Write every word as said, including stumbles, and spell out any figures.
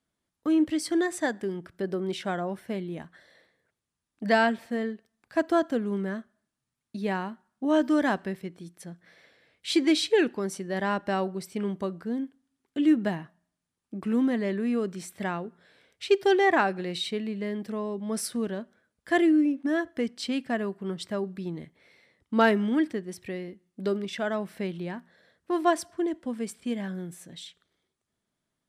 O impresionase adânc pe domnișoara Ofelia. De altfel, ca toată lumea, ea o adora pe fetiță și, deși îl considera pe Augustin un păgân, îl iubea. Glumele lui o distrau și tolera greșelile într-o măsură care îi uimea pe cei care o cunoșteau bine. Mai multe despre domnișoara Ofelia vă va spune povestirea însăși.